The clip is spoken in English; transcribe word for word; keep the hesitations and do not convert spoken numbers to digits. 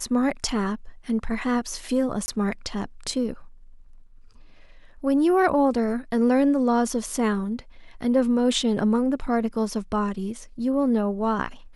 Smart Tap and perhaps feel a Smart Tap too. When you are older and learn the laws of sound and of motion among the particles of bodies, you will know why.